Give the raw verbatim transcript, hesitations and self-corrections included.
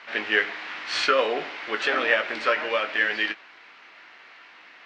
in here. So what generally happens, I go out there and they